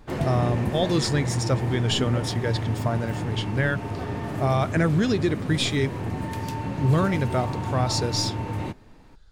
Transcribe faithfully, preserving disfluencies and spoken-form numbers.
Um, all those links and stuff will be in the show notes, so you guys can find that information there. Uh, and I really did appreciate learning about the process